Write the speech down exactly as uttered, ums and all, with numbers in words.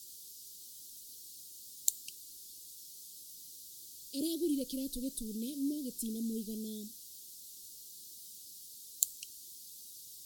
aragurire kiratu gitune no gitina muigana